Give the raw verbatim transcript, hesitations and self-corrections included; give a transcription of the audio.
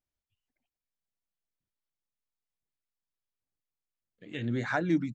يعني بيحلي وبي...